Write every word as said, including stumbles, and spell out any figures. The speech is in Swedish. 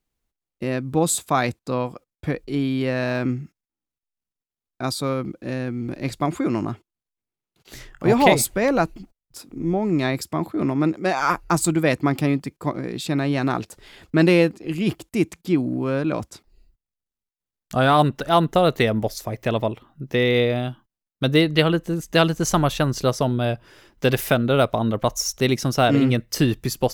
eh, bossfighter på, i eh, alltså eh, expansionerna. Och jag okay. har spelat många expansioner, men, men alltså du vet, man kan ju inte känna igen allt. Men det är ett riktigt god eh, låt. Ja, jag ant- antar att det är en bossfight i alla fall. Det, men det, det, har lite, det har lite samma känsla som eh, The Defender där på andra plats. Det är liksom så här, mm. ingen typisk boss